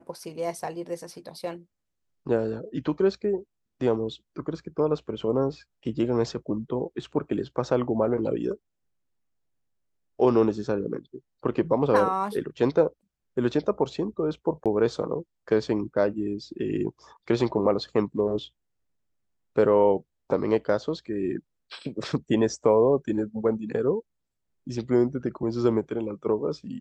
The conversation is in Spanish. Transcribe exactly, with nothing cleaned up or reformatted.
posibilidad de salir de esa situación. Ya, ya. ¿Y tú crees que, digamos, tú crees que todas las personas que llegan a ese punto es porque les pasa algo malo en la vida? ¿O no necesariamente? Porque vamos a ver, No, el ochenta, el ochenta por ciento es por pobreza, ¿no? Crecen en calles, eh, crecen con malos ejemplos, pero también hay casos que tienes todo, tienes un buen dinero y simplemente te comienzas a meter en las drogas y